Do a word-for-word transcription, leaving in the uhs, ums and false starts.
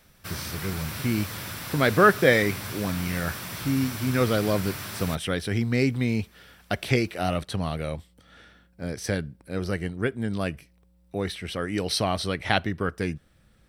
This is a good one. He, for my birthday one year, he, he knows I loved it so much, right? So he made me a cake out of tamago. And it said, it was like in, written in like oyster or eel sauce, like happy birthday